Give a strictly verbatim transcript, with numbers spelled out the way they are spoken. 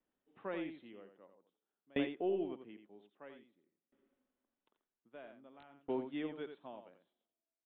praise you, O God. May all the peoples praise you. Then the land will yield its harvest,